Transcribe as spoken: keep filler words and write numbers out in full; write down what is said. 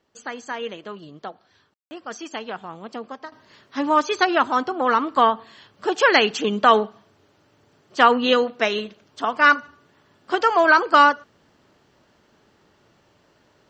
細細嚟到研讀呢個施洗約翰，我就覺得係施洗約翰都冇諗過佢出嚟傳道就要被坐監，佢都冇諗過